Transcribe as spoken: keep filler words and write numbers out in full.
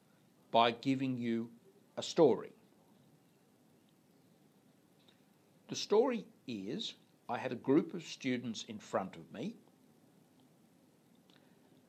by giving you a story. The story is, I had a group of students in front of me,